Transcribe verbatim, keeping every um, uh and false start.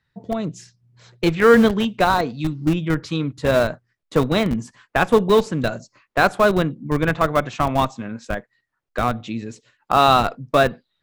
points. If you're an elite guy, you lead your team to to wins. That's what Wilson does. That's why when we're going to talk about Deshaun Watson in a sec, God, Jesus. Uh, but